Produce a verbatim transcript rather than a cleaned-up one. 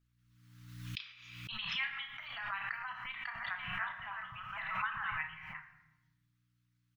Inicialmente la abarcaba cerca de la mitad de la provincia romana de Galicia.